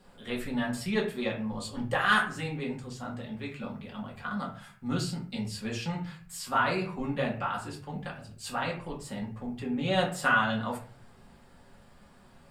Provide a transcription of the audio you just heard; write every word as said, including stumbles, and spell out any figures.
refinanziert werden muss. Und da sehen wir interessante Entwicklungen. Die Amerikaner müssen inzwischen zweihundert Basispunkte, also zwei Prozentpunkte mehr zahlen auf